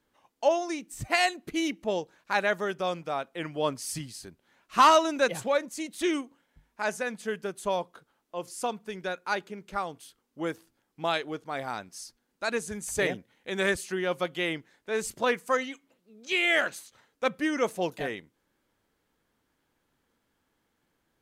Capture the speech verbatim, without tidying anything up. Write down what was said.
Only ten people had ever done that in one season. Haaland at yeah. twenty-two has entered the talk of something that I can count with my with my hands. That is insane yeah. in the history of a game that is played for years. The beautiful game. Yeah.